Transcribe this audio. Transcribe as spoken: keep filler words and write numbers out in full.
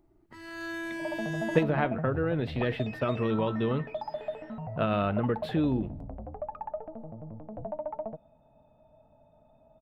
Things I haven't heard her in, and she actually sounds really well doing. Uh, number two,